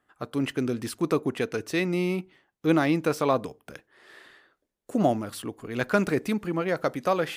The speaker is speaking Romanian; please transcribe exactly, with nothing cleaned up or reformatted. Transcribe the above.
atunci când îl discută cu cetățenii înainte să-l adopte. Cum au mers lucrurile? Că între timp Primăria Capitală